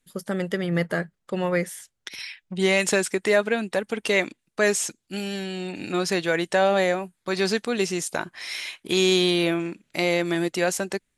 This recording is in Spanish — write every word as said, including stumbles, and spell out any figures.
justamente mi meta. ¿Cómo ves? Bien, ¿sabes qué te iba a preguntar? Porque, pues, mm, no sé, yo ahorita veo, pues yo soy publicista y mm, eh, me metí bastante